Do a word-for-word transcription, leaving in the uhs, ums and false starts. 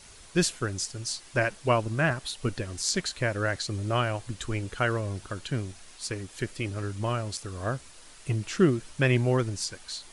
This, for instance, that while the maps put down six cataracts in the Nile between Cairo and Khartoum, say fifteen hundred miles there are, in truth many more than six.